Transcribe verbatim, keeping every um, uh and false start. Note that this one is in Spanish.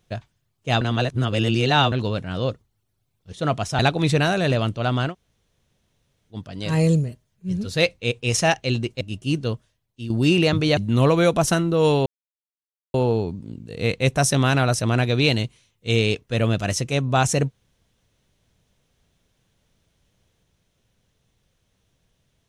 que habla mal, Nabel Eliela habla al gobernador. Eso no ha pasado. La comisionada le levantó la mano compañero. A Elmer. Uh-huh. Entonces, eh, esa, el, el Quiquito y William Villafañe, no lo veo pasando eh, esta semana o la semana que viene, eh, pero me parece que va a ser